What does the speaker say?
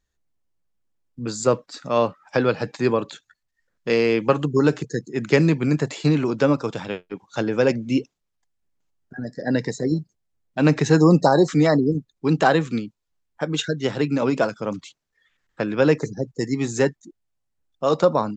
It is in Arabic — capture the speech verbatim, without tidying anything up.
بالظبط، اه حلوه الحته دي برضو. إيه برضو بيقول لك ات- اتجنب ان انت تهين اللي قدامك او تحرجه، خلي بالك دي. انا ك... انا كسيد، انا كسيد وانت عارفني يعني، وانت, وانت عارفني، ما بحبش حد يحرجني او يجي على كرامتي. خلي بالك الحته دي بالذات. اه طبعا.